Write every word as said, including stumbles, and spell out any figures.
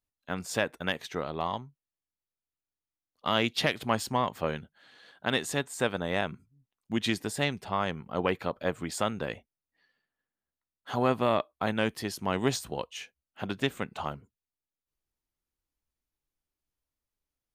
and set an extra alarm. I checked my smartphone, and it said seven a m, which is the same time I wake up every Sunday. However, I noticed my wristwatch had a different time.